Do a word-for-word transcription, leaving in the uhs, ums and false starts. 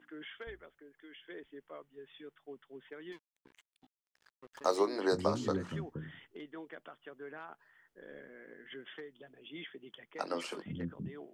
ce que je fais, parce que ce que je fais, c'est pas bien sûr trop trop sérieux. Et donc à partir de là, euh, je fais de la magie, je fais des claquettes, ah non, je fais aussi de l'accordéon.